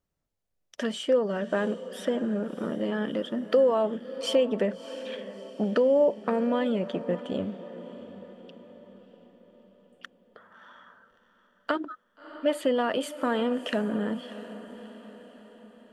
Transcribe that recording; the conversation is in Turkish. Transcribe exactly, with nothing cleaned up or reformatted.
Taşıyorlar. Ben sevmiyorum öyle yerleri. Doğu Av- şey gibi. Doğu Almanya gibi diyeyim. Ama mesela İspanya mükemmel.